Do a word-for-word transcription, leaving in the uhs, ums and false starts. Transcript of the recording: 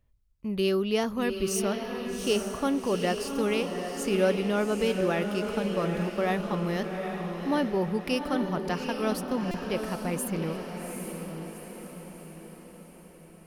দেউলিয়া হোৱাৰ পিছত শেষখন কোডাক ষ্ট'ৰে চিৰদিনৰ বাবে দুৱাৰকেইখন বন্ধ কৰাৰ সময়ত মই বহুকেইখন হতাশাগ্ৰস্ত মুখ দেখা পাইছিলোঁ।